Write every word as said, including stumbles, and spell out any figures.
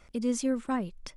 It is your right.